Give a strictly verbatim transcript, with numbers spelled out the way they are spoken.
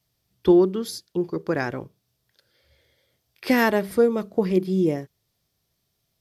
Todos incorporaram. Cara, foi uma correria.